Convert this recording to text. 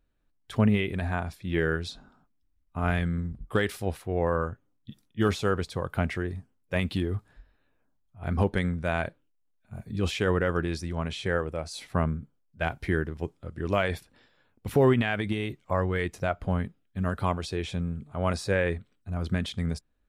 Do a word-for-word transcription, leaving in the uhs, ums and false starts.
twenty-eight and a half years. I'm grateful for your service to our country. Thank you. I'm hoping that uh, you'll share whatever it is that you want to share with us from that period of, of your life. Before we navigate our way to that point in our conversation, I want to say, and I was mentioning this